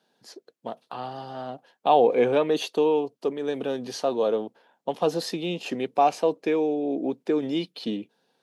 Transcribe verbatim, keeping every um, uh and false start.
Ma ah, ah, ó, eu realmente tô tô me lembrando disso agora. Vamos fazer o seguinte, me passa o teu o teu nick,